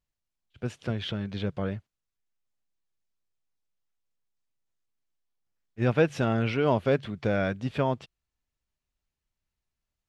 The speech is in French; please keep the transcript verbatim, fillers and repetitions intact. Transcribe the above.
Je sais pas si t'en- je t'en ai déjà parlé. Et en fait, c'est un jeu en fait où tu as différents types